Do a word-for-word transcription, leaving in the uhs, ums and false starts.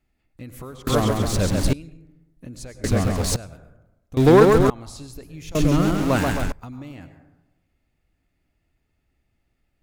in First Chronicles seventeen and Second Chronicles seven. The Lord promises that you shall not lack a man